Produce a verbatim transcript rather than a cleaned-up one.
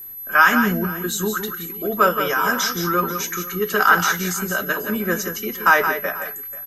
Reinmuth besuchte die Oberrealschule und studierte anschließend an der Universität Heidelberg.